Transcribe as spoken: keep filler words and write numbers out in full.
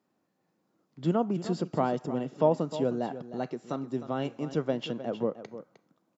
Do not be too surprised when it falls onto your lap like it's some divine intervention at work.